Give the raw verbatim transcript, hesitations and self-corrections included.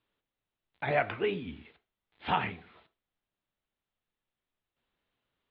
I agree. Fine.